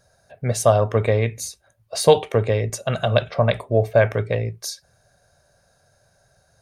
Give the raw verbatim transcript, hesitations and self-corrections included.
missile brigades, assault brigades and electronic warfare brigades.